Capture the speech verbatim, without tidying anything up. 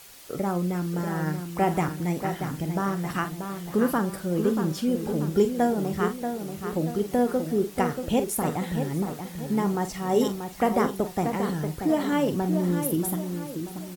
เรานำมาประดับในอาหารกันบ้างนะคะคุณผู้ฟังเคยได้ยินชื่อผงกลิตเตอร์ไหมคะผงกลิตเตอร์ก็คือกากเพชรใส่อาหารนำมาใช้ประดับตกแต่งอาหารเพื่อให้มันมีสีสัน